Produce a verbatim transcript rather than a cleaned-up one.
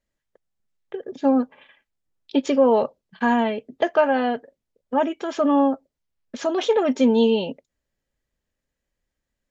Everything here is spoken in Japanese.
そう、いち号、はい。だから、割とその、その日のうちに、